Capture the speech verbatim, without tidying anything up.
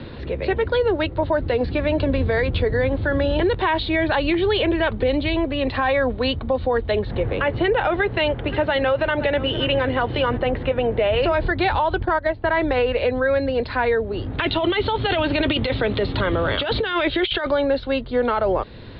Thanksgiving. Typically the week before Thanksgiving can be very triggering for me. In the past years, I usually ended up binging the entire week before Thanksgiving. I tend to overthink because I know that I'm going to be eating unhealthy on Thanksgiving Day, so I forget all the progress that I made and ruin the entire week. I told myself that it was going to be different this time around. Just know if you're struggling this week, you're not alone.